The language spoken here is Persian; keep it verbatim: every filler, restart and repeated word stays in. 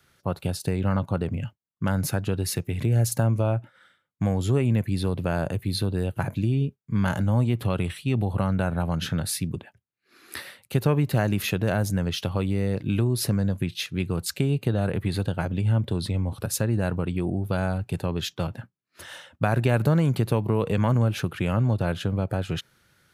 پادکست ایران آکادمیا. من سجاد سپهری هستم و موضوع این اپیزود و اپیزود قبلی معنای تاریخی بحران در روانشناسی بوده. کتابی تألیف شده از نوشته‌های لو سمنوویچ ویگوتسکی که در اپیزود قبلی هم توضیح مختصری درباره او و کتابش دادم. برگردان این کتاب رو امانوئل شکریان مترجم و پژوهشگر